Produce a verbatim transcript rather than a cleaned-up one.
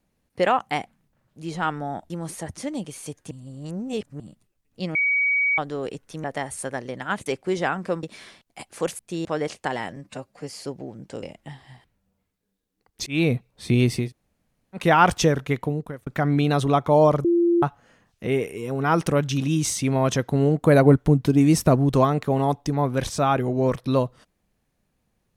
però è, diciamo, dimostrazione che se ti in un modo e ti la testa ad allenarti, e qui c'è anche un, eh, forse un po' del talento a questo punto che... sì, sì, sì, anche Archer che comunque cammina sulla corda e, e un altro agilissimo, cioè comunque da quel punto di vista ha avuto anche un ottimo avversario Wardlow.